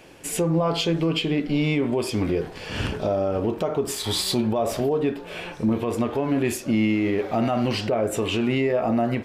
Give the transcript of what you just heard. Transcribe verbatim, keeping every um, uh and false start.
С младшей дочери и восемь лет. Вот так вот судьба сводит. Мы познакомились, и она нуждается в жилье, она не